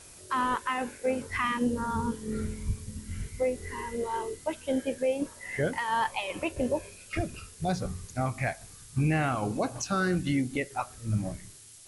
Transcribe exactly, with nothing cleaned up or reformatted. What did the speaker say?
uh, every time uh, every time uh, watching T V uh, and reading books. Good, nice one. Okay. Now, what time do you get up in the morning?